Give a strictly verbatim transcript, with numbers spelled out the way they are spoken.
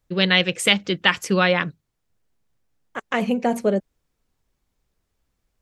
when I've accepted that's who I am. I think that's what it's